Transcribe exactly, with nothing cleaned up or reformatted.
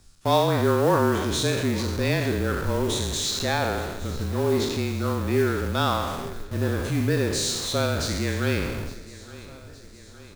Following their orders, the sentries abandoned their posts and scattered, but the noise came no nearer the mouth, and in a few minutes silence again reigned.